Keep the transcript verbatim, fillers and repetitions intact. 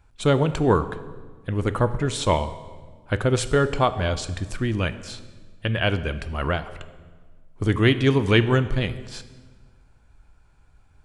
So I went to work, and with a carpenter's saw, I cut a spare topmast into three lengths, and added them to my raft, with a great deal of labor and pains.